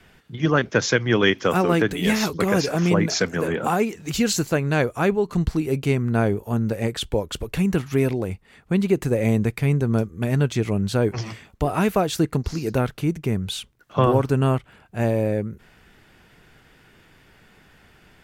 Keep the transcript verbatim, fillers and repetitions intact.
You like the simulator, though, I like didn't the, you? Yeah, like God, a I mean, flight simulator. I, here's the thing now. I will complete a game now on the Xbox, but kind of rarely. When you get to the end, I kind of, my, my energy runs out. Mm-hmm. But I've actually completed arcade games. Huh. Wardener, um...